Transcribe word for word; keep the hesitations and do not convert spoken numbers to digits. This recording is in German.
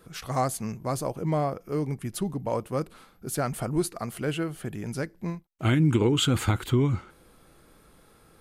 Straßen, was auch immer irgendwie zugebaut wird, ist ja ein Verlust an Fläche für die Insekten. Ein großer Faktor?